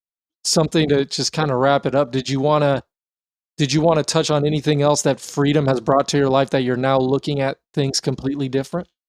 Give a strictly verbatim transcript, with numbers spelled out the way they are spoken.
something to just kind of wrap it up. Did you want to, did you want to touch on anything else that freedom has brought to your life that you're now looking at things completely different?